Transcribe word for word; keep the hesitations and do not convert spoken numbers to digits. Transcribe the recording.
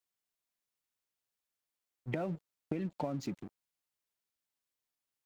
Dove film कौन सी थी?